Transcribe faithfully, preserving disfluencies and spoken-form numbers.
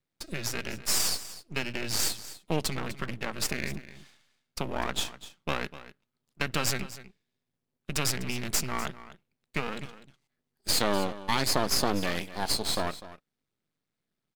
is that it's that it is ultimately pretty devastating to watch, but that doesn't it doesn't mean it's not good. So I saw it Sunday, also saw it